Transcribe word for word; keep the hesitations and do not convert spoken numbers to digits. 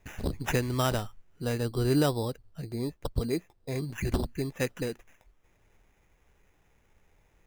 Janmara led a guerrilla war against the police and European settlers.